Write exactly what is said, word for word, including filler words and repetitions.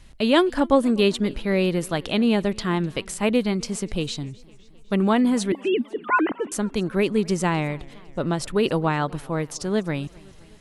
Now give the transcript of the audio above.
A young couple's engagement period is like any other time of excited anticipation, when one has received something greatly desired, but must wait a while before its delivery.